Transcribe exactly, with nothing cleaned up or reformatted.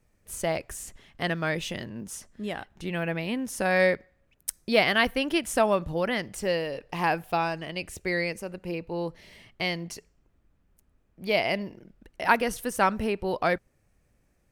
sex and emotions. Yeah. Do you know what I mean? So yeah, and I think it's so important to have fun and experience other people, and yeah, and I guess for some people, open